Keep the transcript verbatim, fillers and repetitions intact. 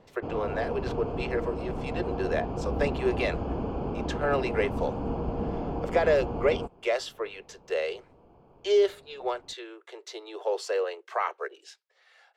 for doing that. We just wouldn't be here for you if you didn't do that. So thank you again. Eternally grateful. I've got a great guest for you today if you want to continue wholesaling properties.